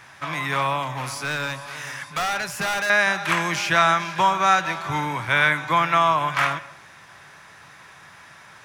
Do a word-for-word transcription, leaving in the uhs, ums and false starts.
یا حسین بر سر دوشم بود کوه گناهم